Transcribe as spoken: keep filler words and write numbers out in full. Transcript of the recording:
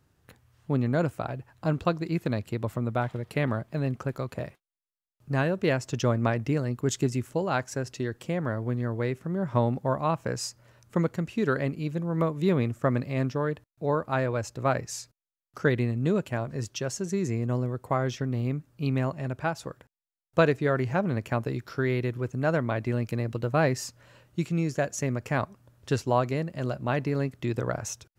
When you're notified, unplug the Ethernet cable from the back of the camera and then click OK. Now you'll be asked to join My D-Link, which gives you full access to your camera when you're away from your home or office, from a computer, and even remote viewing from an Android or iOS device. Creating a new account is just as easy and only requires your name, email, and a password. But if you already have an account that you created with another My D-Link enabled device, you can use that same account. Just log in and let My D-Link do the rest.